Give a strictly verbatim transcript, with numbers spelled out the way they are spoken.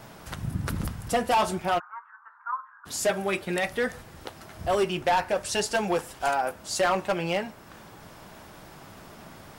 ten thousand pound seven-way connector, L E D backup system with uh, sound coming in.